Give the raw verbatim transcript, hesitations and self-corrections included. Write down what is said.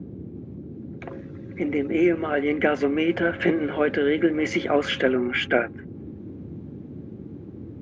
In dem ehemaligen Gasometer finden heute regelmäßig Ausstellungen statt.